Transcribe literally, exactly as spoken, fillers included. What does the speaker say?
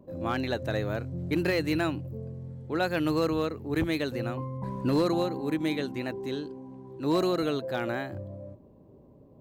மாநில தலைவர். இன்றைய தினம் உலக நுகர்வோர் உரிமைகள் தினம். நுகர்வோர் உரிமைகள் தினத்தில் நுகர்வோர்களுக்கான